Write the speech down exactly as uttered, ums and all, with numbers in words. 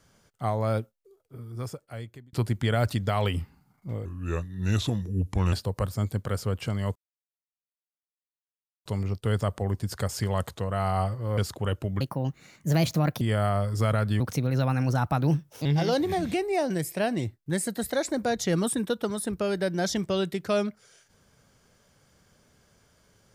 Ale zase aj keby to tí piráti dali. Ja nie som úplne sto percent presvedčený o tom, že to je tá politická sila, ktorá Českú republiku z vé štyri a zaradí k civilizovanému západu. Mm-hmm. Ale oni majú geniálne strany. Mne sa to strašne páči. Ja musím toto musím povedať našim politikom.